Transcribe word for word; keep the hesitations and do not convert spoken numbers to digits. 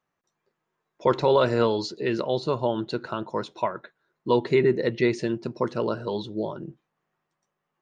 Portola Hills is also home to Concourse Park, located adjacent to Portola Hills One.